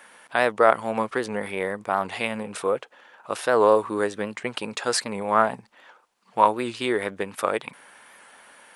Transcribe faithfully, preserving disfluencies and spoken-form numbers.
I have brought home a prisoner here, bound hand and foot, a fellow who has been drinking Tuscany wine, while we here have been fighting.